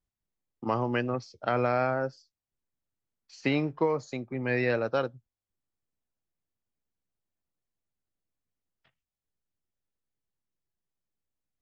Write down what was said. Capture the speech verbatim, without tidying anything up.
más o menos a las cinco, cinco y media de la tarde.